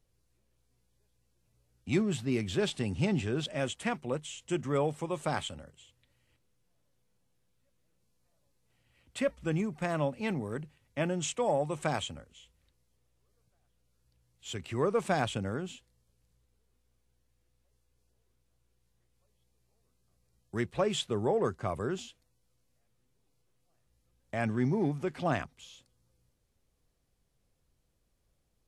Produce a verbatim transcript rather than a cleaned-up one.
Use the existing hinges as templates to drill for the fasteners. Tip the new panel inward and install the fasteners. Secure the fasteners. Replace the roller covers and remove the clamps.